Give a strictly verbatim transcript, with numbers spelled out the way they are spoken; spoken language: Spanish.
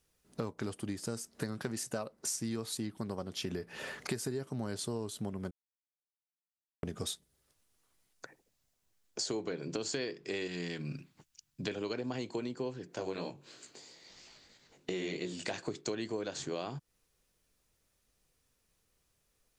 o que los turistas tengan que visitar sí o sí cuando van a Chile? ¿Qué sería como esos monumentos únicos? Súper. Entonces, eh, de los lugares más icónicos está, bueno, eh, el casco histórico de la ciudad.